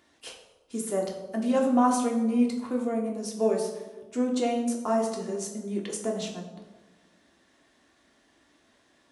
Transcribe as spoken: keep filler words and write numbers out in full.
he said, and the overmastering need quivering in his voice drew Jane's eyes to his in mute astonishment.